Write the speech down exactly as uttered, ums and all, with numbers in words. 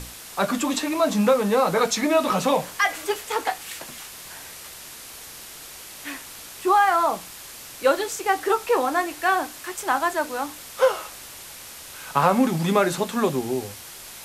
아, 그쪽이 책임만 진다면야 내가 지금이라도 가서. 아, 저, 잠깐. 좋아요. 여준 씨가 그렇게 원하니까 같이 나가자고요. 아무리 우리 말이 서툴러도